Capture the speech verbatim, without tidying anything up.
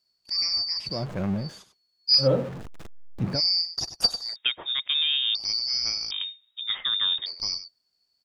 Sei lá, cara, mas... Hã? Então...